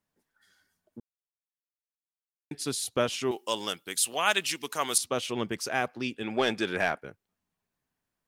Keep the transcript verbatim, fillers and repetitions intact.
To Special Olympics. Why did you become a Special Olympics athlete, and when did it happen?